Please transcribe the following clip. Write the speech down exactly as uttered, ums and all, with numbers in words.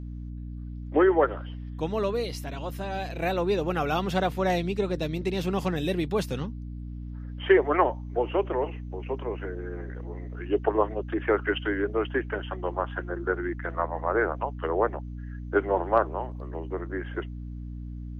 Muy buenas. ¿Cómo lo ves? Zaragoza, Real Oviedo. Bueno, hablábamos ahora fuera de micro que también tenías un ojo en el derbi puesto, ¿no? Sí, bueno, vosotros, vosotros, eh, yo por las noticias que estoy viendo estáis pensando más en el derbi que en la Romareda, ¿no? Pero bueno, es normal, ¿no? Los derbis